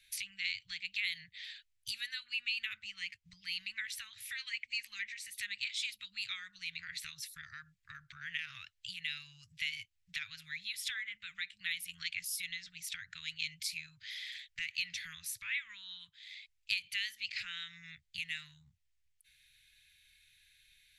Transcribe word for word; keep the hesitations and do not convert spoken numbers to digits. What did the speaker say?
that, like, again, even though we may not be, like, blaming ourselves for, like, these larger systemic issues, but we are blaming ourselves for our, our burnout, you know, that that was where you started, but recognizing, like, as soon as we start going into that internal spiral, it does become, you know,